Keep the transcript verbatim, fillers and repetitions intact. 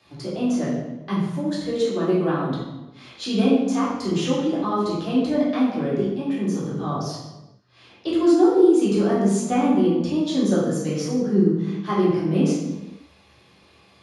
to enter and forced her to run aground. She then tacked and shortly after came to an anchor at the entrance of the pass. It was not easy to understand the intentions of this vessel who, having commenced